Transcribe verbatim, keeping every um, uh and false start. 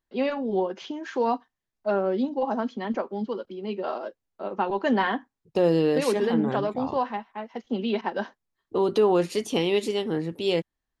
因为我听说，呃，英国好像挺难找工作的，比那个呃法国更难。对对对，所以我觉得你找到工作还还还挺厉害的。我对我之前因为之前可能是毕业